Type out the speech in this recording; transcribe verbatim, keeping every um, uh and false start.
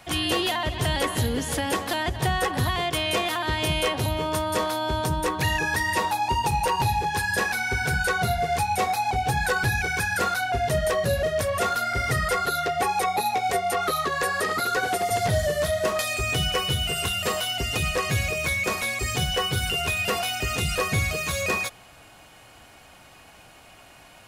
सुसकत घरे आए हो।